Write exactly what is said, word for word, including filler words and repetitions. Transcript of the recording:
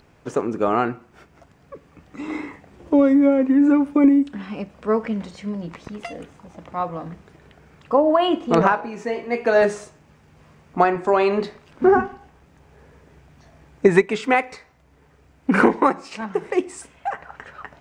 Something's going on. Oh my god, you're so funny. It broke into too many pieces. That's a problem. Go away, Theo. Well, happy Saint Nicholas, mein Freund. Is it geschmeckt? Watch the face.